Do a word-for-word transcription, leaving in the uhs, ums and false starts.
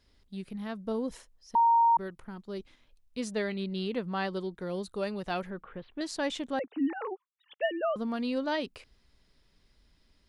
You can have both, said Bird promptly. Is there any need of my little girl's going without her Christmas, I should like to know? Spend all the money you like.